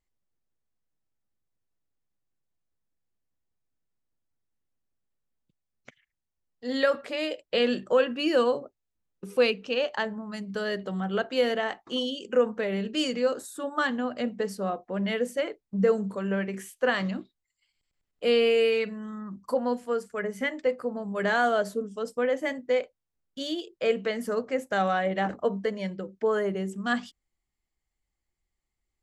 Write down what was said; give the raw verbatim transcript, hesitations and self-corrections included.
Lo que él olvidó fue que al momento de tomar la piedra y romper el vidrio, su mano empezó a ponerse de un color extraño, eh, como fosforescente, como morado, azul fosforescente, y él pensó que estaba era obteniendo poderes mágicos.